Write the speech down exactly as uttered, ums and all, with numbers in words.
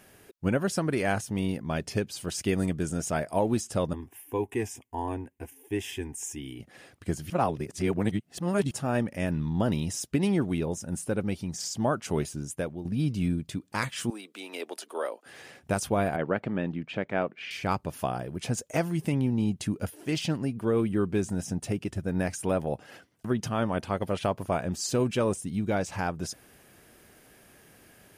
Whenever somebody asks me my tips for scaling a business, I always tell them focus on efficiency. Because if you want to spend time and money spinning your wheels instead of making smart choices that will lead you to actually being able to grow. That's why I recommend you check out Shopify, which has everything you need to efficiently grow your business and take it to the next level. Every time I talk about Shopify, I'm so jealous that you guys have this